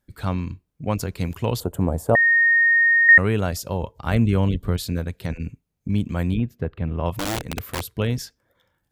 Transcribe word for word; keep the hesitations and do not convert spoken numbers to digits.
come, once I came closer to myself, I realized, oh, I'm the only person that can meet my needs, that can love me in the first place.